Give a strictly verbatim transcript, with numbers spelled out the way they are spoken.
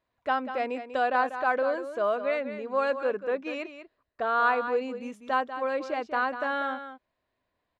कामट्यांनी तरास काडून सगळें निवळ करतकीर काय बरीं दिसतात पळय शेतां आतां.